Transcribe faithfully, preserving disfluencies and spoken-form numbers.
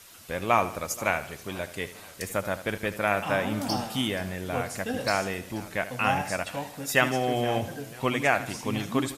per l'altra strage, quella che è stata perpetrata in Turchia, nella capitale turca Ankara. Siamo collegati con il corrispondente